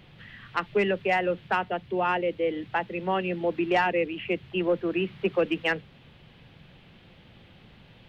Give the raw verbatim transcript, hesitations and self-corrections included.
a quello che è lo stato attuale del patrimonio immobiliare ricettivo turistico di Chianti.